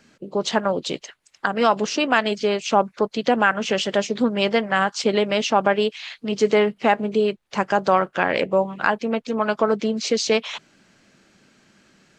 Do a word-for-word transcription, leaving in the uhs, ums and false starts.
গোছানো উচিত। আমি অবশ্যই মানি যে সব প্রতিটা মানুষের, সেটা শুধু মেয়েদের না, ছেলে মেয়ে সবারই নিজেদের ফ্যামিলি থাকা দরকার, এবং আলটিমেটলি মনে করো দিন শেষে